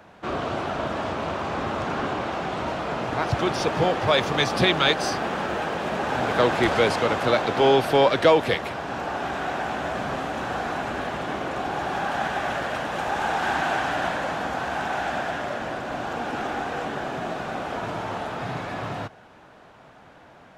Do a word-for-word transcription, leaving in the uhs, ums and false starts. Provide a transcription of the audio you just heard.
That's good support play from his teammates. And the goalkeeper's got to collect the ball for a goal kick.